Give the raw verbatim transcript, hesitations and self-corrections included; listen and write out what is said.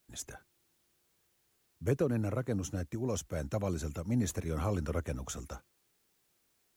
Betoninen rakennus näytti ulospäin tavalliselta ministeriön hallintorakennukselta.